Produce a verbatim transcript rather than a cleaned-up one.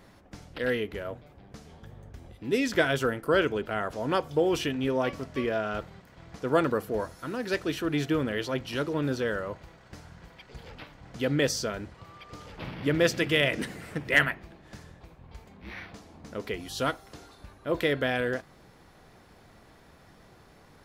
There you go. And these guys are incredibly powerful. I'm not bullshitting you like with the, uh, the runner before. I'm not exactly sure what he's doing there. He's like juggling his arrow. You missed, son. You missed again. Damn it. Okay, you suck. Okay, batter.